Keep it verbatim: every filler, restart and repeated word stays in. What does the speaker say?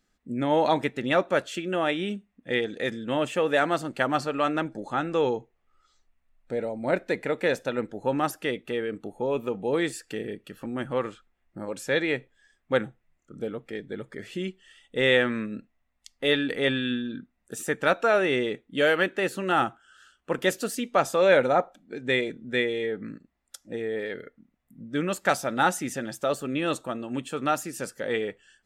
No, aunque tenía Al Pacino ahí, el, el nuevo show de Amazon, que Amazon lo anda empujando, pero a muerte. Creo que hasta lo empujó más que, que empujó The Boys, que, que fue mejor, mejor serie. Bueno, de lo que, de lo que vi. Eh, el, el, se trata de, y obviamente es una, porque esto sí pasó de verdad, de, de, eh, de unos cazanazis en Estados Unidos, cuando muchos nazis eh,